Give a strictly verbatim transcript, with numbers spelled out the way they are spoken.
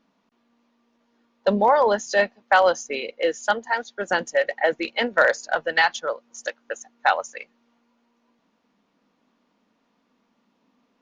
The moralistic fallacy is sometimes presented as the inverse of the naturalistic fallacy.